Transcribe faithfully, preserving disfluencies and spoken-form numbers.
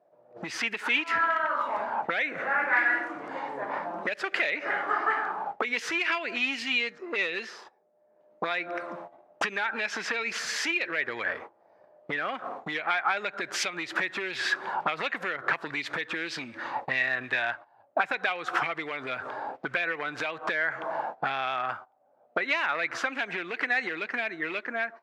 You see the feet? Right? That's okay. But you see how easy it is, like, to not necessarily see it right away. You know, you, I, I looked at some of these pictures. I was looking for a couple of these pictures, and and uh, I thought that was probably one of the, the better ones out there. Uh, but yeah, like sometimes you're looking at it, you're looking at it, you're looking at it,